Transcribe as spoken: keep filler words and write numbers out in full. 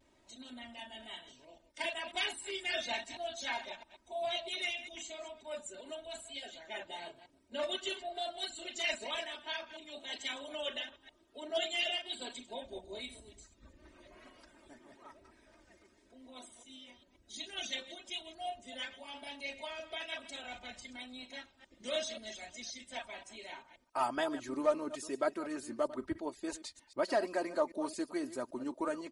tinonangana nazvo. Kana pasina zvatinotsvaka, kowadirei kushoropodza, unongosiya zvakadaro. Nokuti mumwe musi uchazowana pakunyuka chaunoda, unonyara kuzoti gogogoi futi. Ungosiya. Zvino zvekuti unobvira kuamba ngekuamba nakutaura pachimanyika, ndo zvimwe zvatisvitsa patira. Amai mujuru vanoti sebato reZimbabwe People First vacharinga-ringa kwose kuedza kunyukura nyika